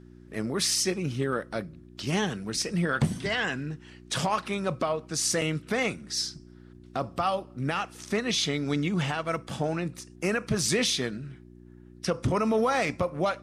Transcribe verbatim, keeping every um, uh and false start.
And we're sitting here again, we're sitting here again talking about the same things, about not finishing when you have an opponent in a position to put them away. But what